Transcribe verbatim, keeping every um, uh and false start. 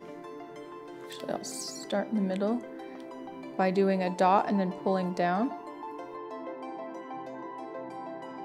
Actually, I'll start in the middle by doing a dot and then pulling down.